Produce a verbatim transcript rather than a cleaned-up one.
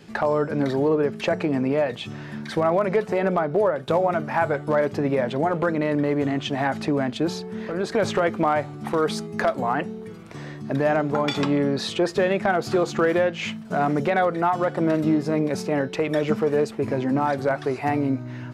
colored, and there's a little bit of checking in the edge. So when I want to get to the end of my board, I don't want to have it right up to the edge. I want to bring it in maybe an inch and a half, two inches. I'm just going to strike my first cut line. And then I'm going to use just any kind of steel straight edge. Um, again, I would not recommend using a standard tape measure for this because you're not exactly hanging